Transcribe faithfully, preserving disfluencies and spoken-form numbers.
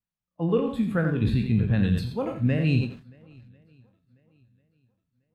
a little too friendly to seek independence is one of many